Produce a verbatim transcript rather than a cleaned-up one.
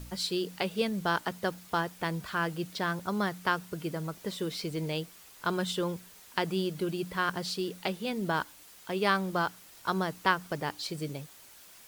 ꯑꯁꯤ ꯑꯍꯦꯟꯕ ꯑꯇꯞꯄ ꯇꯥꯟꯊꯥꯒꯤ ꯆꯥꯡ ꯑꯃ ꯇꯥꯛꯄꯒꯤꯗꯃꯛꯇꯁꯨ ꯁꯤꯖꯤꯟꯅꯩ, ꯑꯃꯁꯨꯡ ꯑꯗꯤ ꯙꯨꯔꯤꯊꯥ ꯑꯁꯤ ꯑꯍꯦꯟꯕ ꯑꯌꯥꯡꯕ ꯑꯃ ꯇꯥꯛꯄꯗ ꯁꯤꯖꯤꯟꯅꯩ꯫